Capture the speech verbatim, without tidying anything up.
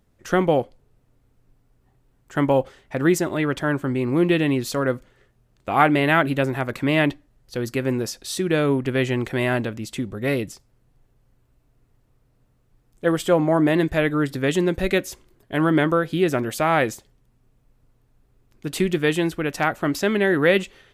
Trimble. Trimble had recently returned from being wounded, and he's sort of the odd man out. He doesn't have a command, so he's given this pseudo-division command of these two brigades. There were still more men in Pettigrew's division than Pickett's, and remember, he is undersized. The two divisions would attack from Seminary Ridge